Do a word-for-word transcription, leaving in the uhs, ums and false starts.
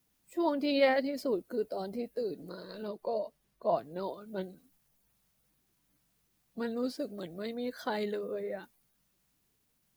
ช่วงที่แย่ที่สุดคือตอนที่ตื่นมาแล้วก็ก่อนนอนมันมันรู้สึกเหมือนไม่มีใครเลยอะ